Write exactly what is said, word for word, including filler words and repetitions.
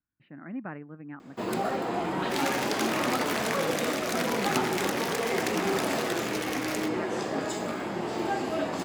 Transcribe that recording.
or anybody living out in the country.